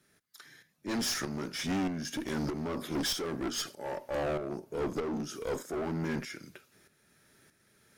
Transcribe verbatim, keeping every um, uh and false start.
Instruments used in the monthly service are all of those aforementioned.